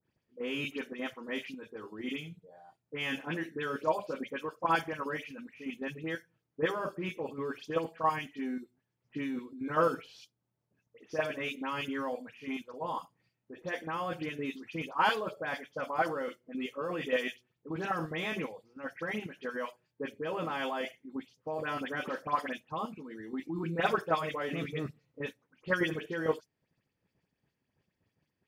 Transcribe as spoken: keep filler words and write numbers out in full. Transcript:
age of the information that they're reading. Yeah. And under, there is also, because we're five generations of machines into here, there are people who are still trying to to nurse seven, eight, nine-year-old machines along. The technology in these machines, I look back at stuff I wrote in the early days. It was in our manuals, in our training material, that Bill and I, like, we fall down on the ground and start talking in tongues when we read. We, we would never tell anybody to even get, carry the materials